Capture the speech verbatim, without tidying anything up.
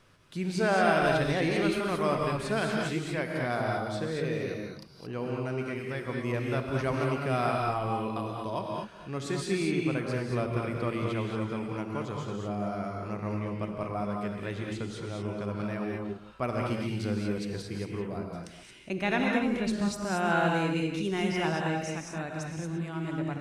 quinze de gener, ahir vas fer una roda de premsa, això sí que va ser allò una miqueta, com diem, de pujar una mica al to. No sé si, per exemple, Territori ja us ha dit alguna cosa sobre una reunió per parlar d'aquest règim sancionador que demaneu per d'aquí quinze dies que estigui aprovat. Encara no tenim resposta de quina és la data exacta d'aquesta reunió amb el departament.